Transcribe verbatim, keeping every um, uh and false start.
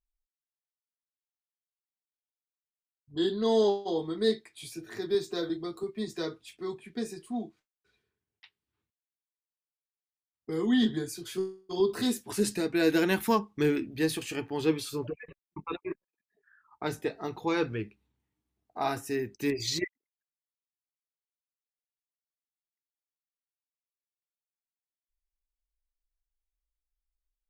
Mais non, mais mec, tu sais très bien, j'étais avec ma copine, j'étais un petit peu occupé, c'est tout. Bah oui, bien sûr, je suis au triste, c'est pour ça que je t'ai appelé la dernière fois. Mais bien sûr, tu réponds jamais sur ton téléphone. Ah, c'était incroyable, mec. Ah, c'était génial.